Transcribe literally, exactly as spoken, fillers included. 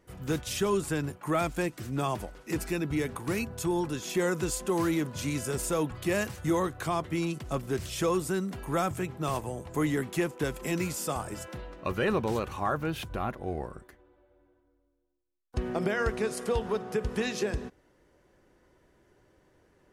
The Chosen graphic novel. It's going to be a great tool to share the story of Jesus. So get your copy of The Chosen graphic novel for your gift of any size. Available at harvest dot org. America's filled with division.